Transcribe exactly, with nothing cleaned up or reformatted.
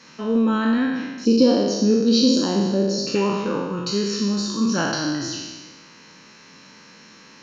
Romane sieht er als mögliches Einfallstor für Okkultismus und Satanismus.